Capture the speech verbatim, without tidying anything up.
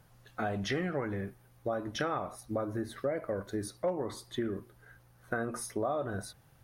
I generally like jazz, but this record is oversteered, thanks loudness.